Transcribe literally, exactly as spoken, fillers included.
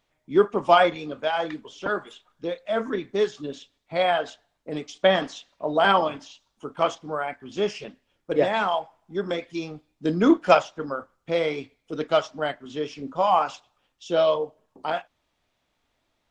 you're providing a valuable service. That every business has an expense allowance for customer acquisition, but yeah. now you're making the new customer pay for the customer acquisition cost. So I,